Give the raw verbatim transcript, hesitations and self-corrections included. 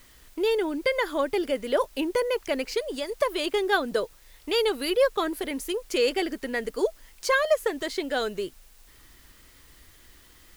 నేను ఉంటున్న హోటల్ గదిలో ఇంటర్నెట్ కనెక్షన్ ఎంత వేగంగా ఉందో, నేను వీడియో కాన్ఫరెన్సింగ్ చేయగలుగుతున్నందుకు చాలా సంతోషంగా ఉంది.